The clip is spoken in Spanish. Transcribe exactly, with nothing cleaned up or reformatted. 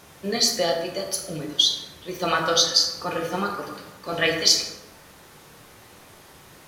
Nest de hábitats húmedos, rizomatosas, con rizoma corto, con raíces